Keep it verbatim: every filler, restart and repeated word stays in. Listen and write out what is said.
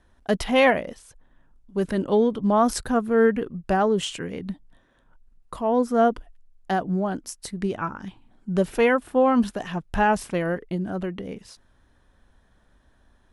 A terrace with an old moss-covered balustrade calls up at once to the eye the fair forms that have passed there in other days.